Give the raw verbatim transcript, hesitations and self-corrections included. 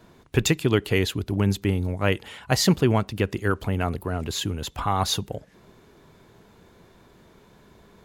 particular case with the winds being light, I simply want to get the airplane on the ground as soon as possible.